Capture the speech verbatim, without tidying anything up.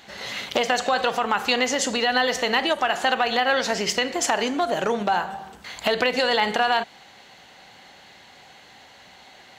Estas cuatro formaciones se subirán al escenario para hacer bailar a los asistentes a ritmo de rumba. El precio de la entrada